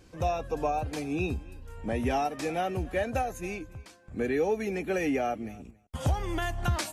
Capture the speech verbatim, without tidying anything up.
ਦਾ ਇਤਬਾਰ ਨਹੀਂ, ਮੈਂ ਯਾਰ ਜਿਨ੍ਹਾਂ ਨੂੰ ਕਹਿੰਦਾ ਸੀ ਮੇਰੇ ਉਹ ਵੀ ਨਿਕਲੇ ਯਾਰ ਨਹੀਂ।